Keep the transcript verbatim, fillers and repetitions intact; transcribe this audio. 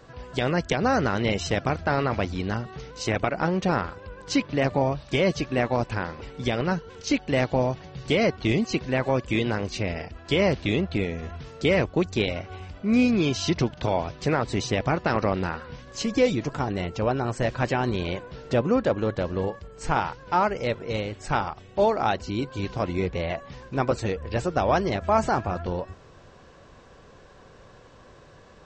yang na kya na na ne shebar tang na ba yina shebar angcha chik lego ge chik lego tang yang na chik lego ge dun chik lego ju nang che ge dun dun ge gu ge ni ni shi chuk to china zu shebar tang ro na七节语助卡呢，这晚能在卡加呢 w w w 叉 r f a 叉 o r g 地图的月白，那么在这是台湾呢八三八多。